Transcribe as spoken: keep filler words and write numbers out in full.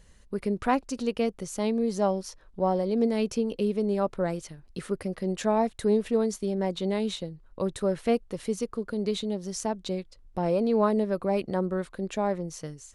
We can practically get the same results while eliminating even the operator, if we can contrive to influence the imagination or to affect the physical condition of the subject by any one of a great number of contrivances.